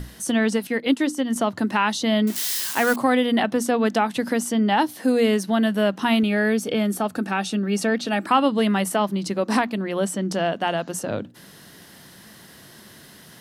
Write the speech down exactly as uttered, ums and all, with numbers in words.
Listeners, if you're interested in self-compassion, I recorded an episode with Doctor Kristin Neff, who is one of the pioneers in self-compassion research, and I probably myself need to go back and re-listen to that episode.